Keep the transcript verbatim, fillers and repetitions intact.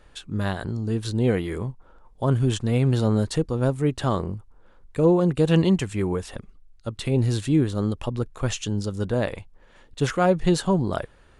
man lives near you, one whose name is on the tip of every tongue. Go and get an interview with him. Obtain his views on the public questions of the day. Describe his home life.